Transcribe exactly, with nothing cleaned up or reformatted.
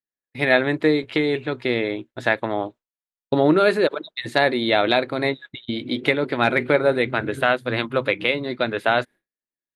Generalmente, ¿qué es lo que, o sea, como, como uno a veces se pone a pensar y a hablar con ellos, y, y qué es lo que más recuerdas de cuando estabas, por ejemplo, pequeño y cuando estabas